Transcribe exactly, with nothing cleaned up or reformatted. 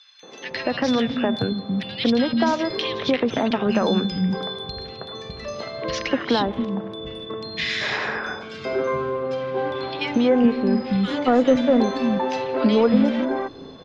Da können wir uns treffen. Wenn du nicht da bist, kehre ich einfach wieder um. Bis gleich. Wir ließen. Folge fünf. Molly